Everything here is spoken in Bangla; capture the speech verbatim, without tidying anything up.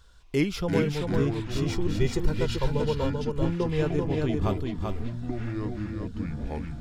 এই সময়ের মধ্যে শিশুর বেঁচে থাকার সম্ভাবনা পূর্ণ মেয়াদের মতোই ভালো।